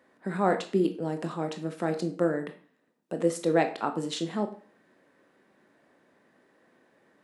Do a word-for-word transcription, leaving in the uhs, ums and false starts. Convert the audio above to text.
Her heart beat like the heart of a frightened bird, but this direct opposition helped.